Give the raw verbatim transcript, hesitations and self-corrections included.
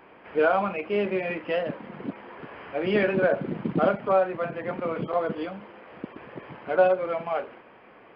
விராம நிகேதிக்க நிறைய எழுதுகிறார். பரத்வாதி பஞ்சகம்ன்ற ஒரு ஸ்லோகத்தையும் நடாதுரம்மாள்